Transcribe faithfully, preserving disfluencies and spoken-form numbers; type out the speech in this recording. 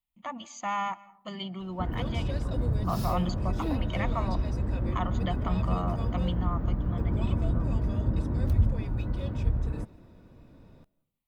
kita bisa beli duluan aja gitu. Kalau on the spot aku mikirnya kalau harus datang ke terminal atau gimana jadi belum.